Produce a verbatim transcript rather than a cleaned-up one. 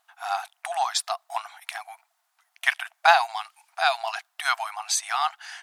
ää, tuloista on ikään kuin kertynyt pääoman, pääomalle työvoiman sijaan,